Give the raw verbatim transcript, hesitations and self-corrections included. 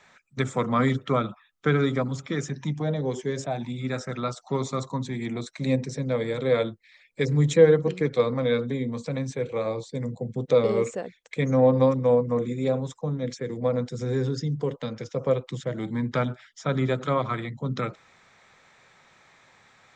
de forma virtual. Pero digamos que ese tipo de negocio de salir, hacer las cosas, conseguir los clientes en la vida real, es muy chévere porque Sí, de todas maneras vivimos tan encerrados en un computador exacto. que no, no, no, no lidiamos con el ser humano. Entonces eso es importante hasta para tu salud mental, salir a trabajar y encontrar